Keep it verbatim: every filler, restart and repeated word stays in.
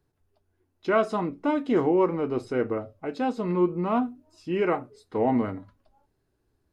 Часом так і горне до себе, а часом нудна, сіра, стомлена.